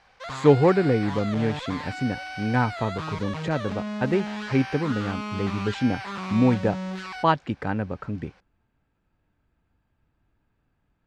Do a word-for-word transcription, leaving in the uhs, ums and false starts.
ꯁꯣꯍꯣꯔꯗ ꯂꯩꯔꯤꯕ ꯃꯤꯑꯣꯏꯁꯤꯡ ꯑꯁꯤꯅ ꯉꯥ ꯐꯥꯕ ꯈꯨꯗꯣꯡꯆꯥꯗꯕ ꯑꯗꯩ ꯍꯩꯇꯕ ꯃꯌꯥꯝ ꯂꯩꯔꯤꯕꯁꯤꯅ ꯃꯣꯏꯗ ꯄꯥꯠꯀꯤ ꯀꯥꯟꯅꯕ ꯈꯪꯗꯦ꯫